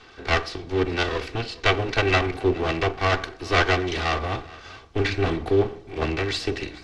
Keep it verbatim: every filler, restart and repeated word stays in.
Parks wurden eröffnet, darunter Namco Wonder Park Sagamihara und Namco Wonder City.